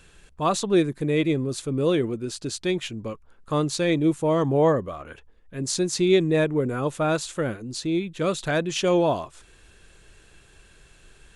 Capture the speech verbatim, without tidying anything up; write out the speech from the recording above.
Possibly the Canadian was familiar with this distinction, but Conseil knew far more about it, and since he and Ned were now fast friends, he just had to show off.